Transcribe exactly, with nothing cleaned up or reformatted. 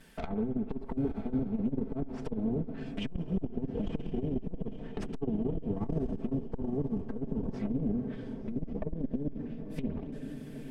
على وزن فوز كل الافلام الجديده بتاعت ستار وورز. جون لوكاس اكتشف ان كتب ستار وورز وعمل افلام ستار وورز بتاعتهم الاصليين في اي فيلم فيها.